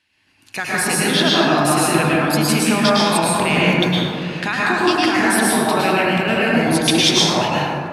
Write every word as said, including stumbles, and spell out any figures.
Kako se država nosi prema muzici kao školskom predmetu? Kako i kada su otvorene prve muzičke škole?